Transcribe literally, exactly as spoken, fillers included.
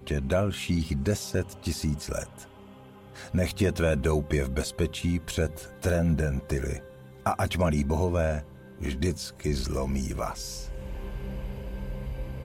tě dalších deset tisíc let. Nechť je tvé doupě v bezpečí před Trendentily a ať malí bohové vždycky zlomí vás.